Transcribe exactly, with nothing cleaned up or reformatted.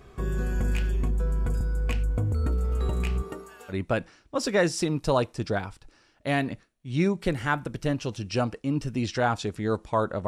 But most of the guys seem to like to draft, and you can have the potential to jump into these drafts if you're a part of